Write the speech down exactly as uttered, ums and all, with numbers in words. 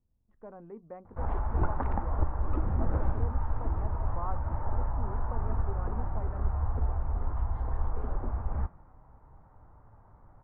ਕਰਨ ਲਈ ਬੈਂਕ ਦੇ ਬਾਅਦ ਭਰਪੂਰ ਭਰੀਆਂ ਪੁਰਾਣੀਆਂ ਫਾਈਲਾਂ ਨੂੰ